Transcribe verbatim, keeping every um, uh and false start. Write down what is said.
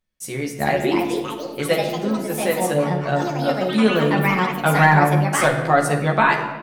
Serious diabetes is that you lose the sense of, of, of feeling around certain parts of your body.